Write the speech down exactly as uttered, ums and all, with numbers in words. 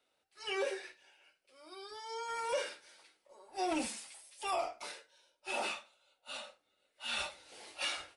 Oh, fuck!